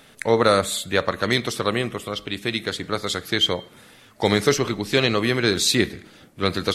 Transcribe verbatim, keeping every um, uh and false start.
obras de aparcamientos, cerramientos, zonas periféricas y plazas de acceso, comenzó su ejecución en noviembre del siete. Durante el